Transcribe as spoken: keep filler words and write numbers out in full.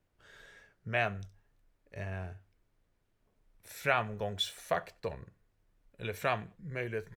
Men eh, framgångsfaktorn eller fram, möjlighet